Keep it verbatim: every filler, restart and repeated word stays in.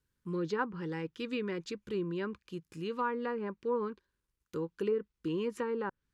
म्हज्या भलायकी विम्याची प्रीमियम कितली वाडल्या हें पळोवन तकलेर पेंच आयला.